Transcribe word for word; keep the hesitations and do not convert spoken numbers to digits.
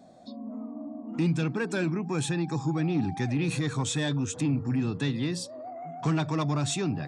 Interpreta el grupo escénico juvenil que dirige José Agustín Pulido Telles con la colaboración de